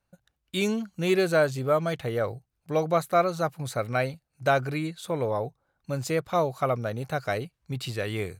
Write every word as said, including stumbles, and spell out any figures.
इं नैरोजा जिबा मायथाइयाव ब्लकबास्टार जाफुंसारनाय दागड़ी चल'आव मोनसे फाव खालामनायनि थाखाय मिथिजायो।